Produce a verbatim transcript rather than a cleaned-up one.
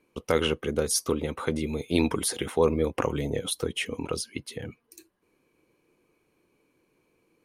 также придать столь необходимый импульс реформе управления устойчивым развитием.